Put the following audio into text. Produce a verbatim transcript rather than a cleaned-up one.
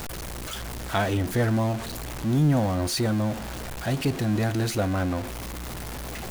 A enfermo, niño o anciano, hay que tenderles la mano.